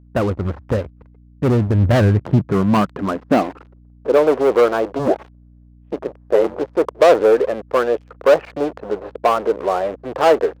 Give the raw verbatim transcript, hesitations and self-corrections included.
That was a mistake. It had been better to keep the remark to myself. It only gave her an idea. She could save the sick buzzard and furnish fresh meat to the despondent lions and tigers.